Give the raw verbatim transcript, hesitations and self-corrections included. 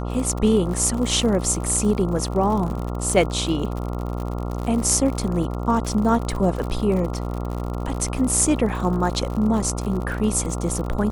"His being so sure of succeeding was wrong," said she, "and certainly ought not to have appeared. But consider how much it must increase his disappointment